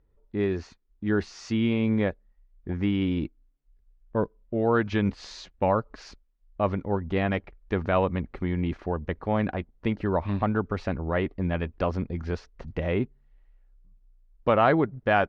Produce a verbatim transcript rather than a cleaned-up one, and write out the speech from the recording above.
is you're seeing the or origin sparks of an organic development community for Bitcoin. I think you're one hundred percent right in that it doesn't exist today. But I would bet